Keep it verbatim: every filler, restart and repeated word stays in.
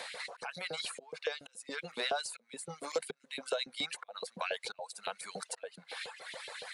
Ich kann mir nicht vorstellen, dass irgendwer es vermissen wird, wenn du dem seinen Genspann aus dem Wald klaust, in Anführungszeichen.